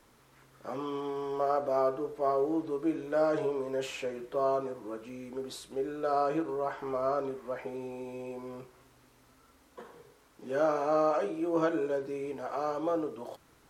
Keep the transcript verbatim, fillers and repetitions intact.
أما بعد فأعوذ بالله من الشيطان الرجيم بسم الله الرحمن الرحيم يا أيها الذين آمنوا ادخلوا